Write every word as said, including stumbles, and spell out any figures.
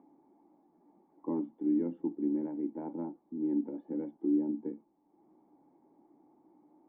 Construyó su primera guitarra mientras era estudiante.